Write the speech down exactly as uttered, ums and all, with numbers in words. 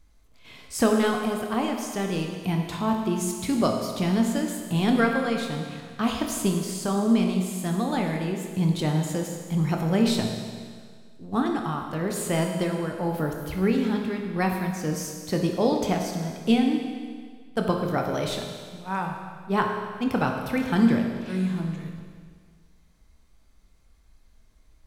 So now, as I have studied and taught these two books, Genesis and Revelation, I have seen so many similarities in Genesis and Revelation. One author said there were over three hundred references to the Old Testament in the book of Revelation. Wow. Yeah, think about it, three hundred. three hundred.